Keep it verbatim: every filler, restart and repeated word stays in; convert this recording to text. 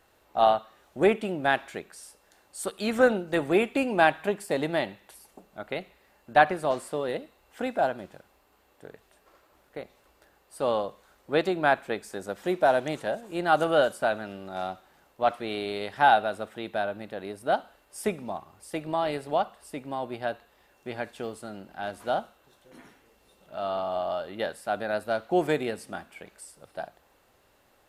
uh, weighting matrix. So even the weighting matrix element, okay, that is also a free parameter to it. Okay. So weighting matrix is a free parameter. In other words, I mean uh, what we have as a free parameter is the sigma. Sigma is what? Sigma we had we had chosen as the uh, yes, I mean as the covariance matrix of that.